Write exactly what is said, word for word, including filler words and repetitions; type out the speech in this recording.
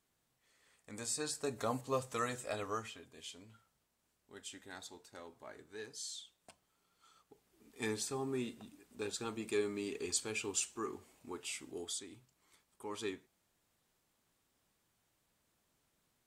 And this is the Gunpla thirtieth Anniversary Edition, which you can also tell by this. And it's telling me that it's going to be giving me a special sprue, which we'll see. Of course, a